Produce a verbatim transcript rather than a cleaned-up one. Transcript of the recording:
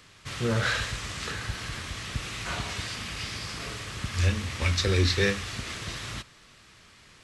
Yeah. Then what shall I say?